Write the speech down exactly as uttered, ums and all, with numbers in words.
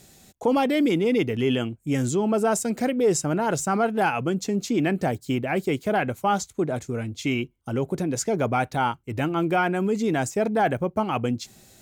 Koma dai menene dalilin, yanzu maza sun karɓe sana'ar samar da abincin ci nan take da ake kira da fast food a turance. A lokutan da suka gabata, idan an ga namiji na sayar da dafaffen abinci